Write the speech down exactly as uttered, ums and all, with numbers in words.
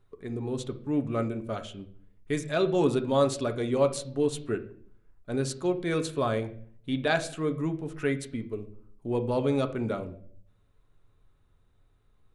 in the most approved London fashion. His elbows advanced like a yacht's bowsprit, and his coattails flying, he dashed through a group of tradespeople who were bobbing up and down.